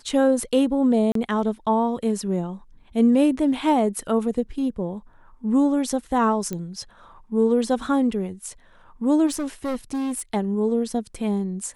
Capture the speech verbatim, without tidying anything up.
chose able men out of all Israel, and made them heads over the people, rulers of thousands, rulers of hundreds, rulers of fifties, and rulers of tens.